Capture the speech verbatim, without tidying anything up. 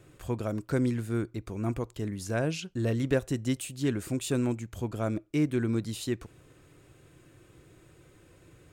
programme comme il veut et pour n'importe quel usage, la liberté d'étudier le fonctionnement du programme et de le modifier pour